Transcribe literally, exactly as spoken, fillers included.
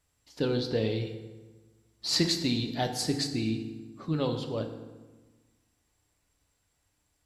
Thursday, sixty at sixty, who knows what.